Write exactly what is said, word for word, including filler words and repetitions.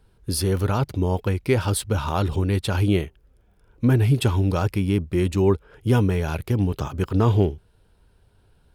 زیورات موقع کے حسب حال ہونے چاہئیں۔ میں نہیں چاہوں گا کہ یہ بے جوڑ یا معیار کے مطابق نہ ہوں۔